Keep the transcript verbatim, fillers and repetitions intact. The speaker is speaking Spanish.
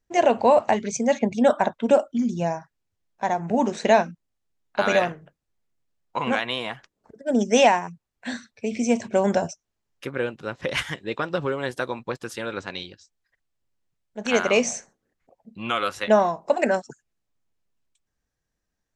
derrocó al presidente argentino Arturo Illia? Aramburu, ¿será? O A ver, Perón. No, Onganía. no tengo ni idea. Qué difícil estas preguntas. Qué pregunta tan fea. ¿De cuántos volúmenes está compuesto El Señor de los Anillos? ¿No tiene Ah, tres? no lo sé. No, ¿cómo que no?